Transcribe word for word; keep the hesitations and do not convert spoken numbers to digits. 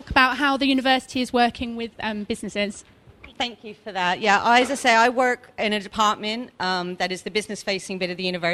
about how the university is working with um, businesses. Thank you for that. Yeah, as I say, I work in a department um, that is the business-facing bit of the university.